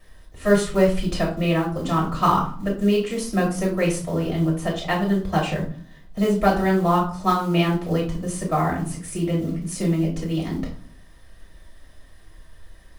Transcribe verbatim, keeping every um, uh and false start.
The first whiff he took made Uncle John cough, but the Major smoked so gracefully and with such evident pleasure that his brother-in-law clung manfully to the cigar and succeeded in consuming it to the end.